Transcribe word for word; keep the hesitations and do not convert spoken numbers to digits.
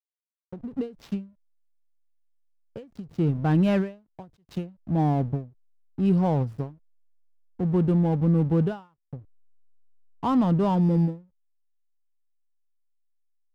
okpukpechi, echiche banyere ọchịchị ma ọ bụ ihe ọzọ, obodo ma ọ bụ n'obodo akụ, ọnọdụ ọmụmụ